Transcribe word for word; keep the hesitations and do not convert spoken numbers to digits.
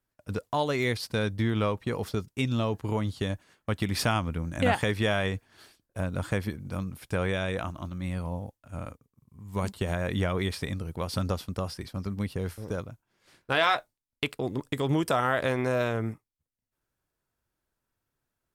het allereerste duurloopje of dat inlooprondje wat jullie samen doen. En ja. dan geef jij, uh, dan, geef je, dan vertel jij aan Anne-Merel uh, wat jij, jouw eerste indruk was. En dat is fantastisch, want dat moet je even vertellen. Nou ja, ik, ont, ik ontmoette haar en uh,